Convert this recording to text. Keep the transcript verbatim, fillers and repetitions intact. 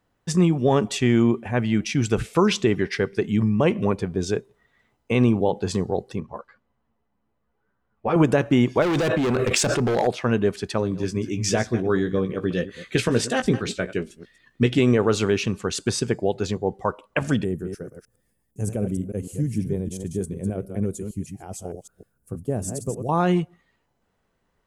Disney want to have you choose the first day of your trip that you might want to visit any Walt Disney World theme park. Why would that be? Why would that be an acceptable alternative to telling Disney exactly where you're going every day? Because from a staffing perspective, making a reservation for a specific Walt Disney World park every day of your trip has got to be a huge advantage to Disney. And I know it's a huge hassle for guests, but why?